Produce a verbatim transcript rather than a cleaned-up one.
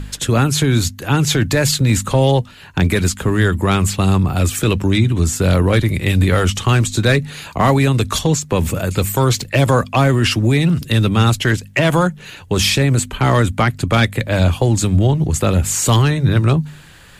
to answers, answer Destiny's call and get his career Grand Slam, as Philip Reid was uh, writing in the Irish Times today. Are we on the cusp of uh, the first ever Irish win in the Masters ever? Was Seamus Power's back-to-back uh, holes in one? Was that a sign? You never know.